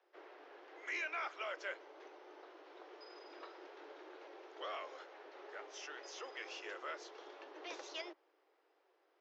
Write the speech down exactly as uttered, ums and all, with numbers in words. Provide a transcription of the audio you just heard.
Mir nach, Leute! Wow, ganz schön zugig hier, was? Ein bisschen.